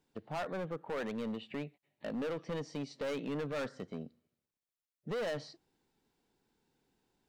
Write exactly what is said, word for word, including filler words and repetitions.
Department of Recording Industry at Middle Tennessee State University. This